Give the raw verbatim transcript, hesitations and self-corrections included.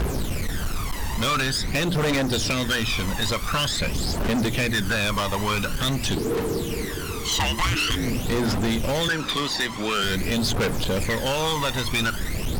Notice, entering into salvation is a process, indicated there by the word unto. Salvation is the all-inclusive word in Scripture for all that has been